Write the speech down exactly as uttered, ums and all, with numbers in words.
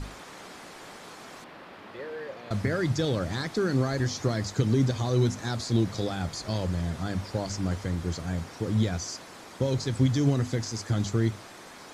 Uh, Barry Diller, actor in writer strikes could lead to Hollywood's absolute collapse. Oh man, I am crossing my fingers. I am, yes. Folks, if we do want to fix this country,